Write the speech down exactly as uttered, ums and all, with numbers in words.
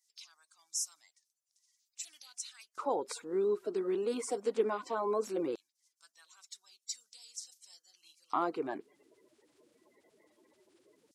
the CARICOM summit. Trinidad's High Courts rule for the release of the Jamaat al-Muslimin, but they'll have to wait two days for further legal argument.